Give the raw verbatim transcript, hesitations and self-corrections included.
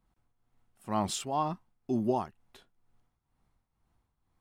François Huart.